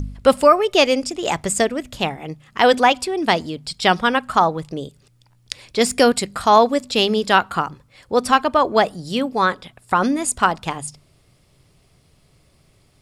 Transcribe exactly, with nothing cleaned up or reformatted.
Before we get into the episode with Karen, I would like to invite you to jump on a call with me. Just go to call with jamie dot com. We'll talk about what you want from this podcast